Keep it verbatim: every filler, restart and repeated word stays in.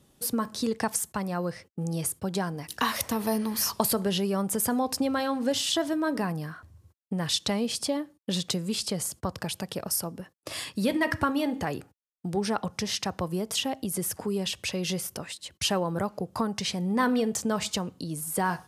ma kilka wspaniałych niespodzianek. Ach, ta Wenus. Osoby żyjące samotnie mają wyższe wymagania. Na szczęście rzeczywiście spotkasz takie osoby. Jednak pamiętaj, burza oczyszcza powietrze i zyskujesz przejrzystość. Przełom roku kończy się namiętnością i za